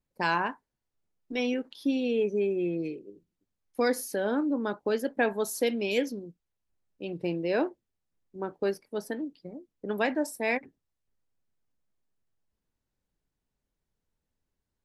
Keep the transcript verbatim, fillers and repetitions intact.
tá meio que forçando uma coisa para você mesmo, entendeu? Uma coisa que você não quer, que não vai dar certo.